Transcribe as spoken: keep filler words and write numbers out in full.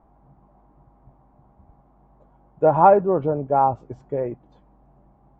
The hydrogen gas escaped.